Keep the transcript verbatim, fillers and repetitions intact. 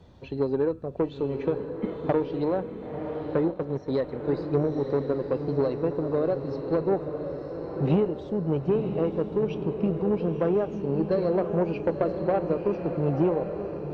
Хорошее дело заберет, но кончится у него что? Хорошие дела, поюхазница ятим, то есть ему будут отданы плохие дела. И поэтому говорят, из плодов веры в судный день, а это то, что ты должен бояться. Не дай Аллах, можешь попасть в ад за то, что ты не делал.